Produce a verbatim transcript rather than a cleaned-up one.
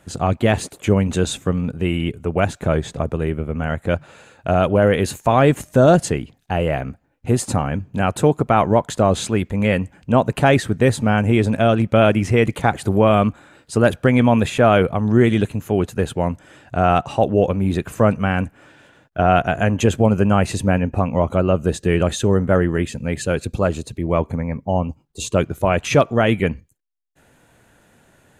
Our guest joins us from the, the west coast, I believe, of America, uh, where it is five thirty a.m. his time. Now, talk about rock stars sleeping in. Not the case with this man. He is an early bird. He's here to catch the worm. So let's bring him on the show. I'm really looking forward to this one. Uh, Hot Water Music frontman, uh, and just one of the nicest men in punk rock. I love this dude. I saw him very recently, so it's a pleasure to be welcoming him on to Stoke the Fire. Chuck Ragan.